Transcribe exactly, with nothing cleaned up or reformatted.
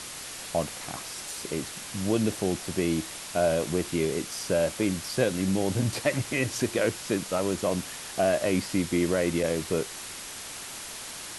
podcasts. It's wonderful to be uh, with you. It's uh, been certainly more than ten years ago since I was on uh, A C B Radio, but